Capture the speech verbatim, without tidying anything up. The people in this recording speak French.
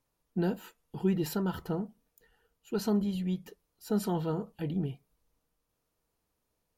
neuf rue des Saints-Martins, soixante-dix-huit, cinq cent vingt à Limay